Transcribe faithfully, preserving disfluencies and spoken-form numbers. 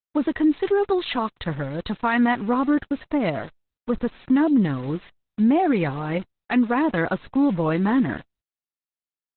was a considerable shock to her to find that Robert was fair, with a snub nose, merry eye, and rather a schoolboy manner.